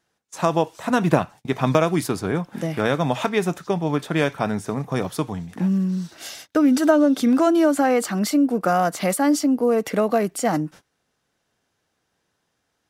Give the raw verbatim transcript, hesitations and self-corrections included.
사법 탄압이다. 이게 반발하고 있어서요. 네. 여야가 뭐 합의해서 특검법을 처리할 가능성은 거의 없어 보입니다. 음, 또 민주당은 김건희 여사의 장신구가 재산 신고에 들어가 있지 않